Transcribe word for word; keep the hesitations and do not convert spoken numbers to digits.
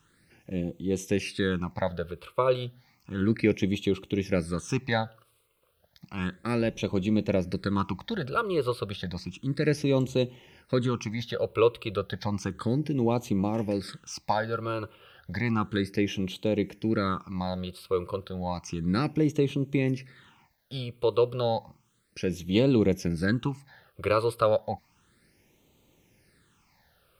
Jesteście naprawdę wytrwali. Luki oczywiście już któryś raz zasypia, ale przechodzimy teraz do tematu, który dla mnie jest osobiście dosyć interesujący. Chodzi oczywiście o plotki dotyczące kontynuacji Marvel's Spider-Man, gry na PlayStation cztery, która ma mieć swoją kontynuację na PlayStation pięć i podobno przez wielu recenzentów gra została